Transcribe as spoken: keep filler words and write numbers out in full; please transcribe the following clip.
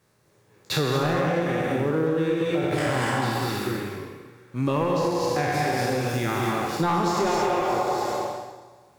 To write an orderly account, most excellent theophilus, not most theophilus,